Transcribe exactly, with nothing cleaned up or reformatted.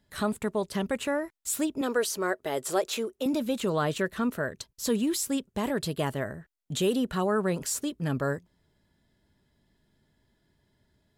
Comfortable temperature? Sleep Number Smart Beds let you individualize your comfort so you sleep better together. J D Power ranks Sleep Number